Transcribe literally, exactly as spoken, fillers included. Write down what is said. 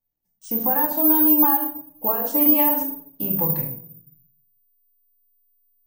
Si fueras un animal, ¿cuál serías y por qué?